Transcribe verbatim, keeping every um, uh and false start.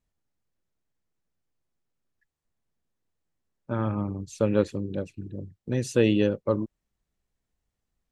हाँ हाँ, समझा समझा समझा, नहीं सही है। और